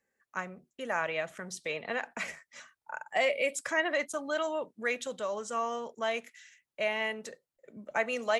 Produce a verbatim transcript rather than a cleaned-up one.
I'm Ilaria from Spain. And I, it's kind of, it's a little Rachel Dolezal like, and I mean, like